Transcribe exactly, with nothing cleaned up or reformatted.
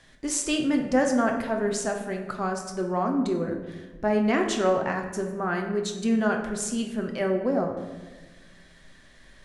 This statement does not cover suffering caused to the wrongdoer by natural acts of mind which do not proceed from ill will,